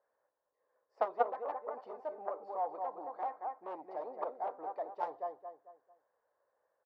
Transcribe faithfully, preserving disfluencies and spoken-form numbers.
Sầu riêng Đắk Lắk vẫn chín rất muộn so với các vùng khác nên tránh được áp lực cạnh tranh.